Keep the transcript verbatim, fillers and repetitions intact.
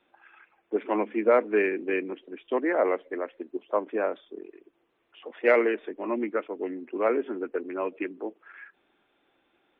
desconocidas de, de nuestra historia, a las que las circunstancias eh, sociales, económicas o coyunturales en determinado tiempo